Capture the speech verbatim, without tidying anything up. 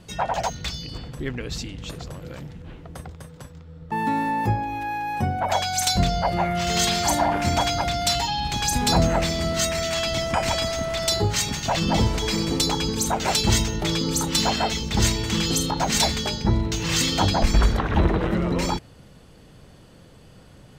We have no siege, that's the only thing.